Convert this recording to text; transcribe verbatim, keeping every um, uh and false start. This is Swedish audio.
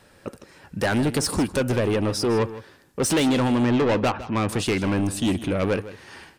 Den lyckas skjuta dvärgen och så och slänger honom i en låda. Man förseglar med en fyrklöver.